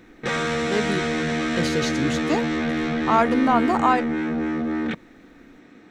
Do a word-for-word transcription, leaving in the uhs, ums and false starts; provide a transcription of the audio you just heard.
eşleştirmişti. Ardından da